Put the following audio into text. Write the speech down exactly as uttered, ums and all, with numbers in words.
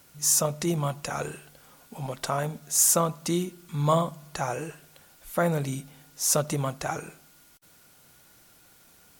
santé mentale. One more time, santé mentale. Finally, santé mentale.